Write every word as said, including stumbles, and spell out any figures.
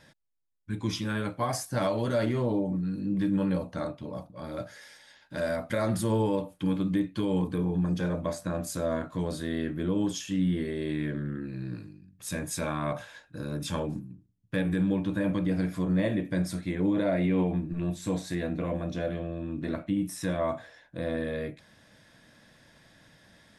Per cucinare la pasta, ora io mh, non ne ho tanto. A, a- eh, a pranzo, come ti ho detto, devo mangiare abbastanza cose veloci e mh, senza, eh, diciamo, perdere molto tempo dietro ai fornelli. E penso che ora io non so se andrò a mangiare un- della pizza, eh,